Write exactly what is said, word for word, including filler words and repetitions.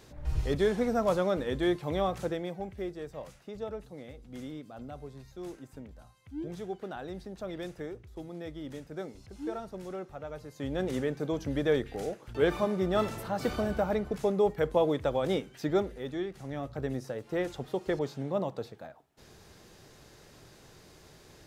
에듀윌 회계사 과정은 에듀윌 경영 아카데미 홈페이지에서 티저를 통해 미리 만나보실 수 있습니다. 공식 오픈 알림 신청 이벤트, 소문내기 이벤트 등 특별한 선물을 받아가실 수 있는 이벤트도 준비되어 있고 웰컴 기념 사십 퍼센트 할인 쿠폰도 배포하고 있다고 하니 지금 에듀윌 경영 아카데미 사이트에 접속해 보시는 건 어떠실까요?